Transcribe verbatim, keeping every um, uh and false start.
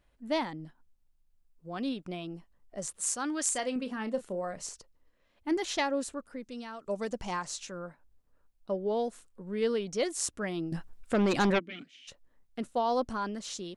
Then, one evening, as the sun was setting behind the forest, and the shadows were creeping out over the pasture, a wolf really did spring from the underbrush and fall upon the sheep